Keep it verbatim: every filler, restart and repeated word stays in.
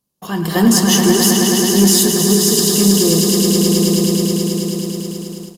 auch an Grenzen stößt, die es zu berücksichtigen gilt.